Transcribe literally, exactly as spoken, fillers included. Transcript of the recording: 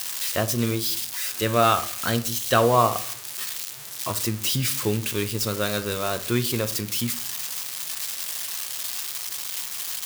Der hatte nämlich, der war eigentlich Dauer auf dem Tiefpunkt, würde ich jetzt mal sagen. Also er war durchgehend auf dem Tiefpunkt.